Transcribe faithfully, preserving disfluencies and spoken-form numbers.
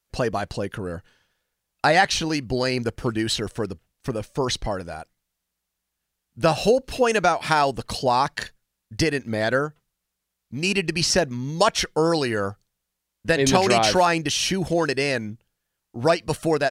play-by-play career. I actually blame the producer for the for the first part of that. The whole point about how the clock didn't matter needed to be said much earlier than in Tony trying to shoehorn it in right before that